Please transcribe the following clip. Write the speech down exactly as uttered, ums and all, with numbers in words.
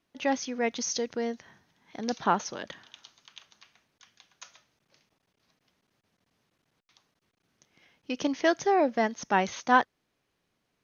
address you registered with, and the password. You can filter events by start